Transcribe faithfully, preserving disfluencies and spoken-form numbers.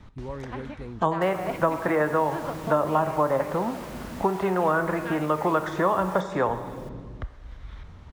El net del creador de l'Arboretum continua enriquint la col·lecció amb passió.